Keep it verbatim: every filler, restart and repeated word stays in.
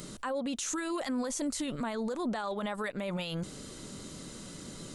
I will be true and listen to my little bell whenever it may ring.